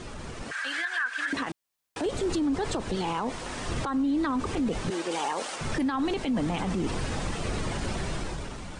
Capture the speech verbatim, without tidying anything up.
ไอ้เรื่องราวที่มันผ่านเฮ้ยจริงๆมันก็จบไปแล้วตอนนี้น้องก็เป็นเด็กดีไปแล้วคือน้องไม่ได้เป็นเหมือนในอดีต